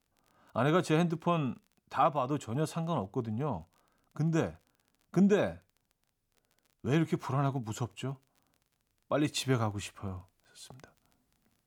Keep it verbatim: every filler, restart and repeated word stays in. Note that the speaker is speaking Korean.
아내가 제 핸드폰 다 봐도 전혀 상관없거든요. 근데, 근데 왜 이렇게 불안하고 무섭죠? 빨리 집에 가고 싶어요. 좋습니다.